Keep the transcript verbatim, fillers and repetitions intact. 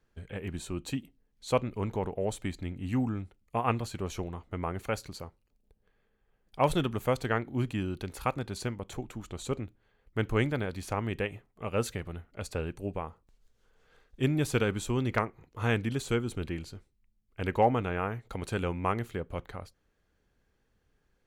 af episode ti, Sådan undgår du overspisning i julen og andre situationer med mange fristelser. Afsnittet blev første gang udgivet den trettende december to tusind og sytten, men pointerne er de samme i dag, og redskaberne er stadig brugbare. Inden jeg sætter episoden i gang, har jeg en lille servicemeddelelse. Anne Gormand og jeg kommer til at lave mange flere podcasts.